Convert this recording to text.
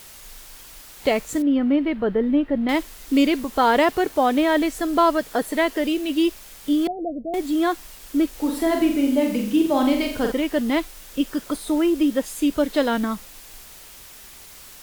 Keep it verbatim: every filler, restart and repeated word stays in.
Tax नियमें दे बदलने कन्नै मेरे बपारै पर पौने आह्‌ले संभावत असरै करी मिगी इ'यां लगदा ऐ जि'यां में कुसै बी बेल्लै डिग्गी पौने दे खतरे कन्नै इक कसोई दी रस्सी पर चला नां।